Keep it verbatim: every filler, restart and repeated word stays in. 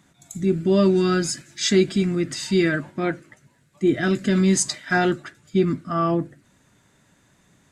The boy was shaking with fear, but the alchemist helped him out.